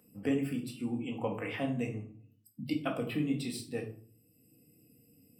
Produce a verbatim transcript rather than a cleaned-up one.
benefit you in comprehending the opportunities that